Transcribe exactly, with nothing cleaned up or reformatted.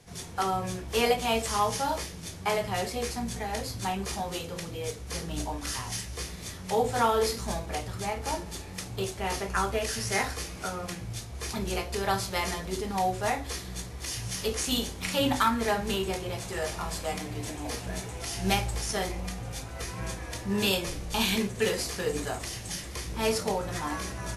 Um, eerlijkheidshalve, elk huis heeft zijn kruis, maar je moet gewoon weten hoe je ermee omgaat. Overal is het gewoon prettig werken. Ik heb het altijd gezegd, um, een directeur als Werner Dudenhofer. Ik zie geen andere mediadirecteur als Werner Dudenhofer. Met zijn min- en pluspunten. Hij is gewoon de man.